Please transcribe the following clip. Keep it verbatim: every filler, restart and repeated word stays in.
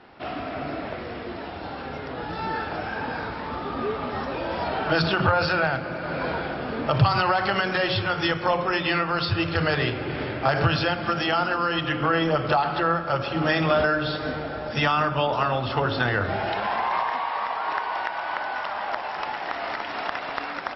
Mister President, upon the recommendation of the appropriate university committee, I present for the honorary degree of Doctor of Humane Letters, the Honorable Arnold Schwarzenegger.